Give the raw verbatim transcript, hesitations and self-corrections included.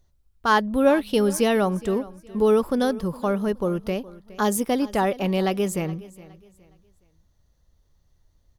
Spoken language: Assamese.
পাতবোৰৰ সেউজীয়া ৰংটো বৰষুণত ধূসৰ হৈ পৰোঁতে আজিকালি তাৰ এনে লাগে যেন